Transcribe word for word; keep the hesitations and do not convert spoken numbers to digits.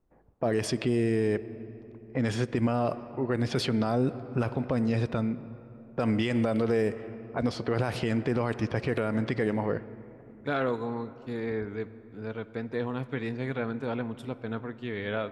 Parece que en ese tema organizacional las compañías están también dándole a nosotros, la gente, los artistas que realmente queremos ver. Claro, como que de, de repente es una experiencia que realmente vale mucho la pena porque era